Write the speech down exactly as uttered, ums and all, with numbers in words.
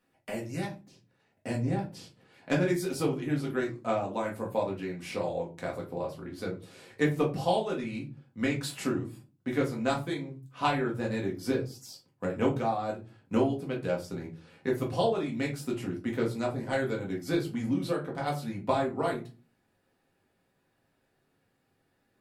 And yet, and yet. And then he said, so here's a great uh, line from Father James Shaw, Catholic philosopher. He said, if the polity makes truth, because nothing higher than it exists, right? No God, no ultimate destiny. If the polity makes the truth, because nothing higher than it exists, we lose our capacity by right